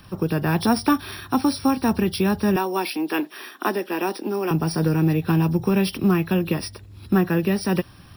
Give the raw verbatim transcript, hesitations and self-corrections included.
Făcută de aceasta a fost foarte apreciată la Washington, a declarat noul ambasador american la București, Michael Guest. Michael Guest a